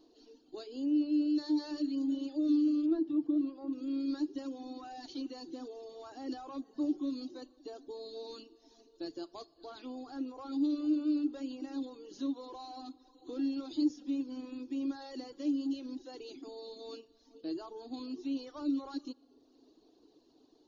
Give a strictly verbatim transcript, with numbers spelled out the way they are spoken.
وإن هذه أمتكم أمة واحدة وأنا ربكم فاتقون فتقطعوا أمرهم بينهم زبرا كل حزب بما لديهم فرحون فذرهم في غمرة